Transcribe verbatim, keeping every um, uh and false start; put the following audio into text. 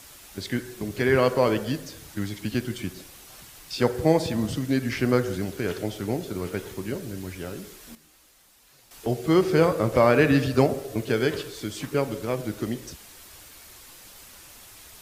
Parce que, donc, quel est le rapport avec Git? Je vais vous expliquer tout de suite. Si on reprend, si vous vous souvenez du schéma que je vous ai montré il y a trente secondes, ça ne devrait pas être trop dur, mais moi j'y arrive. On peut faire un parallèle évident donc avec ce superbe graphe de commit.